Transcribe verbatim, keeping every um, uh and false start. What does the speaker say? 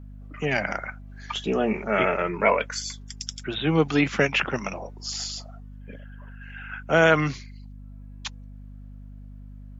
Yeah. Stealing um, relics. Presumably French criminals. Um.